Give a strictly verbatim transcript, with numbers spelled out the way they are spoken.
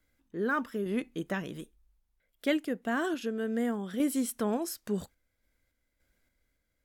L'imprévu est arrivé. Quelque part, je me mets en résistance pour